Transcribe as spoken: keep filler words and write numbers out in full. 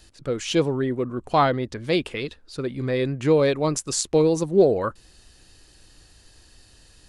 Suppose chivalry would require me to vacate, so that you may enjoy at once the spoils of war.